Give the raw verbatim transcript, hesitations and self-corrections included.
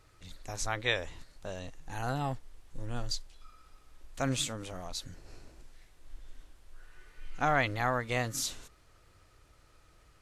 That's not good, but I don't know. Who knows? Thunderstorms are awesome. Alright, now we're against